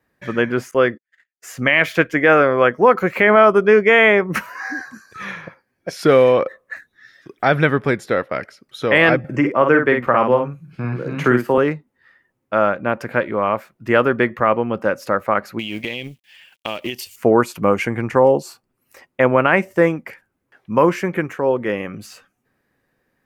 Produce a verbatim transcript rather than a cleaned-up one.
but they just like smashed it together. Like, look, it came out with a new game. So I've never played Star Fox. So and I... the other big problem, mm-hmm. truthfully, uh, not to cut you off, the other big problem with that Star Fox Wii U game, uh, it's forced motion controls. And when I think motion control games,